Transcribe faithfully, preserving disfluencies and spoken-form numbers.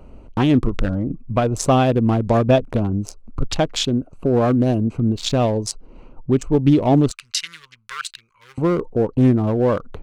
I am preparing, by the side of my barbette guns, protection for our men from the shells which will be almost continually bursting over or in our work.